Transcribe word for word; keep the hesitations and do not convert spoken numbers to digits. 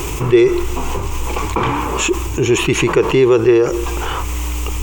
de justificativa de